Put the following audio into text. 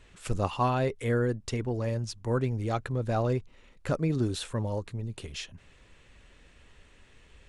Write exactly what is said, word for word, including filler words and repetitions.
For the high, arid tablelands bordering the Yakima Valley cut me loose from all communication.